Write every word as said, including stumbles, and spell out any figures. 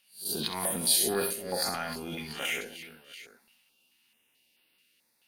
the Dolphins' fourth all-time leading rusher.